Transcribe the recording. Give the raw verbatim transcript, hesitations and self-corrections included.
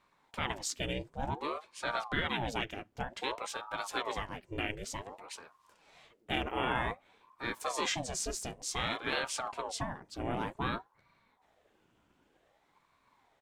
kind of a skinny little dude. So his body was like at thirteen percent, but his head was at like ninety-seven percent. And our uh, physician's assistant said, I have some concerns. And we're like, well,